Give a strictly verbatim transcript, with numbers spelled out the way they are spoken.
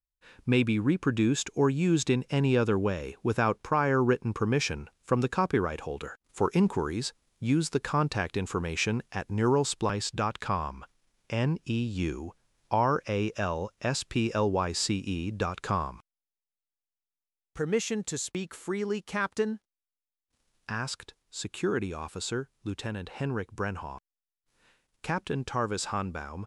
may be reproduced or used in any other way without prior written permission from the copyright holder. For inquiries, use the contact information at neuralsplice dot com, N E U R A L S P L Y C E dot com. Permission to speak freely, Captain? Asked Security Officer Lieutenant Henrik Brenhoff. Captain Tarvis Hanbaum